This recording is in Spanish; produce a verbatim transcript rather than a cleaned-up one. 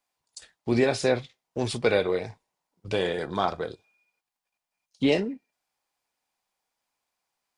Pudiera ser un superhéroe de Marvel. ¿Quién?